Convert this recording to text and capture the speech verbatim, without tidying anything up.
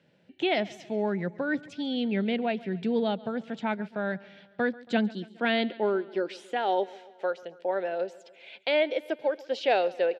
gifts for your birth team, your midwife, your doula, birth photographer, birth junkie friend, or yourself, first and foremost. And it supports the show, so it